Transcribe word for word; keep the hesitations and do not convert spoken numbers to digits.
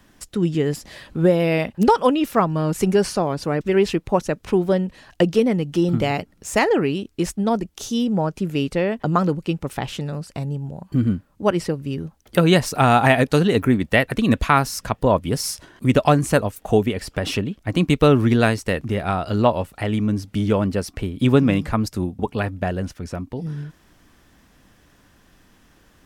two years, where not only from a single source, right, various reports have proven again and again mm. that salary is not the key motivator among the working professionals anymore. Mm-hmm. What is your view? Oh, yes, uh, I, I totally agree with that. I think in the past couple of years, with the onset of COVID especially, I think people realize that there are a lot of elements beyond just pay, even when it comes to work-life balance, for example. Mm.